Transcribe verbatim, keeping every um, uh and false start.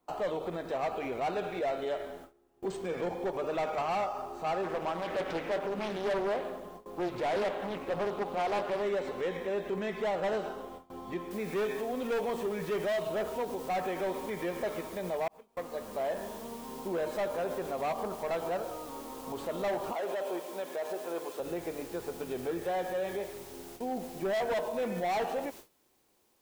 रास्ता रोकना चाहा तो ये गालिब भी आ गया, उसने रुख को बदला, कहा सारे जमाने का ठेका तूने लिया हुआ है, कोई जाए अपनी कब्र को काला करे या सफेद करे, तुम्हें क्या गरज, जितनी देर तू उन लोगों से उलझेगा और दरख्तों को काटेगा उतनी देर तक कितने नवाफिल पढ़ सकता है, तू ऐसा कर कि नवाफिल पढ़ा कर, मुसल्ला उठाएगा तो इतने पैसे तेरे मुसल्ले के नीचे से तुझे मिल जाया करेंगे, तू जो है वो अपने मुआल से भी